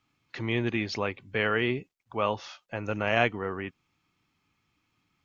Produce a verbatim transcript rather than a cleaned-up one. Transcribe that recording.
Communities like Barrie, Guelph and the Niagara region.